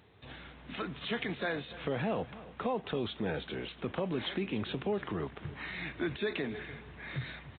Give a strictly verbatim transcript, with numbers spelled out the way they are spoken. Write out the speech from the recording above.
The chicken says... For help, call Toastmasters, the public speaking support group. The chicken...